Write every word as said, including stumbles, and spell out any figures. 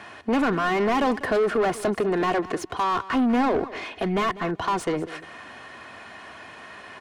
Never mind, that old cove who has something the matter with his paw, I know, and that I'm positive.